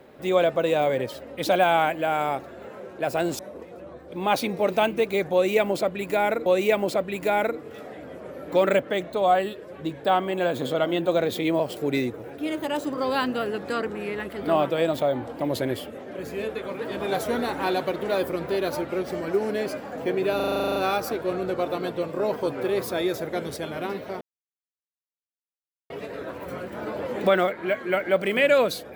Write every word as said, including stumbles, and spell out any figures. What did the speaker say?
Digo, la pérdida de haberes. Esa es la, la, la sanción más importante que podíamos aplicar, podíamos aplicar con respecto al dictamen, al asesoramiento que recibimos jurídico. ¿Quién estará subrogando al doctor Miguel Ángel Tomás? No, todavía no sabemos, estamos en eso. Presidente, en relación a la apertura de fronteras el próximo lunes, ¿qué mirada hace con un departamento en rojo, tres ahí acercándose al naranja? Bueno, lo, lo, lo primero es